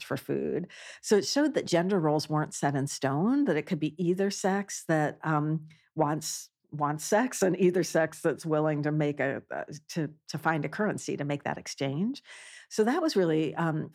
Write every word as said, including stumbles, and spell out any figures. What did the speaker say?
for food. So it showed that gender roles weren't set in stone, that it could be either sex that um, wants wants sex and either sex that's willing to make a uh, to to find a currency to make that exchange. So that was really um,